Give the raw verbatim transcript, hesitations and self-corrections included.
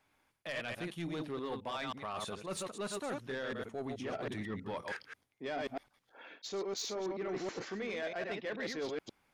And I think you went through a little buying process. Let's let's start there before we jump into your book. Yeah. So so you know, for me, I, I think every sales